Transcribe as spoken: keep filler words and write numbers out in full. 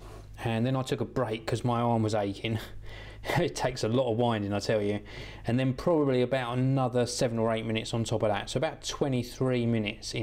and then I took a break because my arm was aching. It takes a lot of winding, I tell you. And then probably about another seven or eight minutes on top of that, so about twenty-three minutes in